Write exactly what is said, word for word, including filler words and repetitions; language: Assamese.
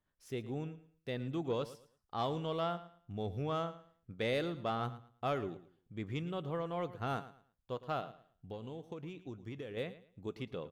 চেগুন, তেন্দুগছ, আওনলা, মহুৱা, বেল, বাঁহ আৰু বিভিন্ন ধৰণৰ ঘাঁহ তথা বনৌষধি উদ্ভিদেৰে গঠিত।